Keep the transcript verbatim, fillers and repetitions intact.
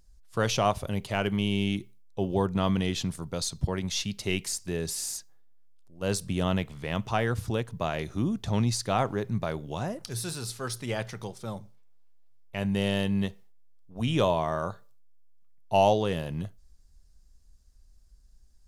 fresh off an Academy Award nomination for Best Supporting, she takes this lesbianic vampire flick by who? Tony Scott, written by what? This is his first theatrical film. And then we are all in